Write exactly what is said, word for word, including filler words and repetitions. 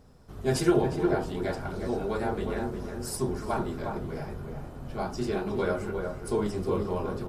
那其实我们国家是应该查的，因为我们国家每年四五十万例的胃癌，是吧？这些人如果要是做胃镜做的多了，就